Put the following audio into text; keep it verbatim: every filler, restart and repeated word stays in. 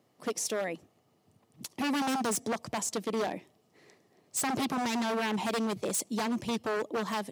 Quick story. Who remembers Blockbuster Video? Some people may know where I'm heading with this. Young people will have